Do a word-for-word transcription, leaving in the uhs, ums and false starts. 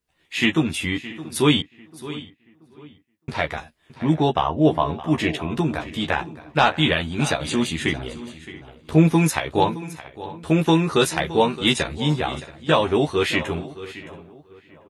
是动区，所以所以动态感。如果把卧房布置成动感地带，那必然影响休息睡眠。通风采光，通风和采光也讲阴阳，要柔和适中。